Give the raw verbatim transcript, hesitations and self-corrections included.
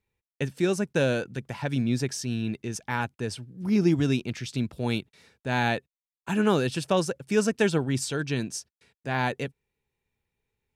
it feels like the like the heavy music scene is at this really, really interesting point that, I don't know, it just feels, it feels like there's a resurgence that it